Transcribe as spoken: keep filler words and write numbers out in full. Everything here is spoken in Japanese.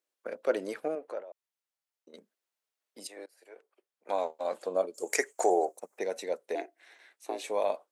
やっぱり日本からい移住する、まあ、となると結構勝手が違って、最初は